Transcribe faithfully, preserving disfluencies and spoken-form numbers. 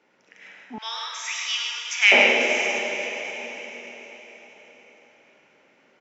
Moss Hill Terrace.